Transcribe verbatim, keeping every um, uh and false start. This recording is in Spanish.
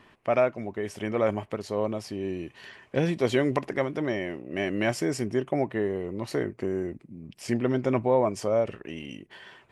para como que distrayendo a las demás personas y esa situación prácticamente me, me, me hace sentir como que, no sé, que simplemente no puedo avanzar y